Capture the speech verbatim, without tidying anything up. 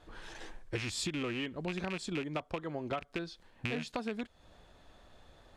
Έχεις συλλογή, όπως είχαμε συλλογή τα Pokemon κάρτες, έχεις τα σε